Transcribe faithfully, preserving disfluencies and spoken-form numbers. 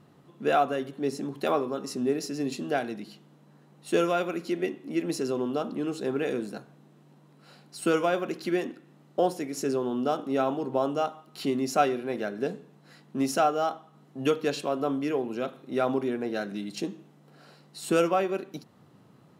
ve adaya gitmesi muhtemel olan isimleri sizin için derledik. Survivor iki bin yirmi sezonundan Yunus Emre Özden. Survivor iki bin on sekiz sezonundan Yağmur Banda ki Nisa yerine geldi. Nisa da dört yarışmadan biri olacak Yağmur yerine geldiği için. Survivor